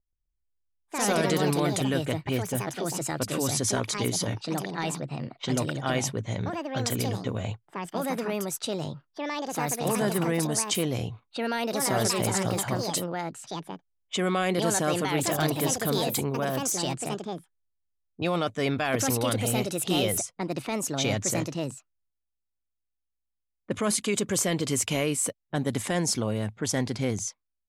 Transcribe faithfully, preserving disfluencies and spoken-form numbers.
Sarah didn't want to look at Peter, but forced herself to do so. She locked eyes with him She locked eyes with him until he looked away. Although the room was chilly. Although the room was chilly. She reminded herself of Rita Anker's comforting words. She reminded herself of Rita Anker's comforting words. She had said. You're not the embarrassing one here. He is, and the defense lawyer presented his. The prosecutor presented his case, and the defense lawyer presented his.